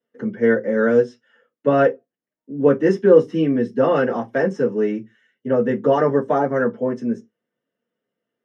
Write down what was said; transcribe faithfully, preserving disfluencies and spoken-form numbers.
compare eras. But what this Bills team has done offensively, you know, they've gone over five hundred points in this